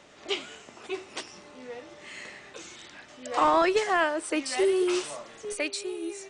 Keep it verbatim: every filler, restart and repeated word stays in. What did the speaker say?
You ready? You ready? Oh yeah, say you cheese. Ready? Say cheese.